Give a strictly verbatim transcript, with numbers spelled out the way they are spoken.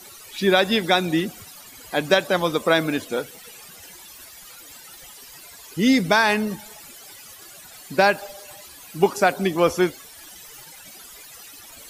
Shri Rajiv Gandhi, at that time was the Prime Minister, he banned that book Satanic Verses